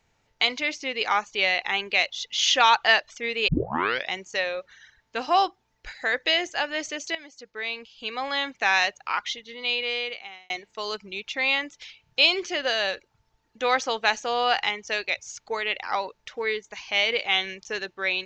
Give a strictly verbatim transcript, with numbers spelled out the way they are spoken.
enters through the ostia and gets shot up through the air. And so the whole purpose of this system is to bring hemolymph that's oxygenated and full of nutrients into the dorsal vessel, and so it gets squirted out towards the head, and so the brain